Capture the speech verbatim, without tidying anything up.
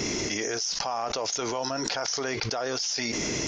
is part of the Roman Catholic Diocese